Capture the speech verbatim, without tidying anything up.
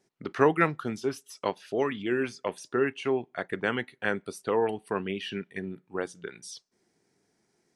The program consists of four years of spiritual, academic and pastoral formation in residence.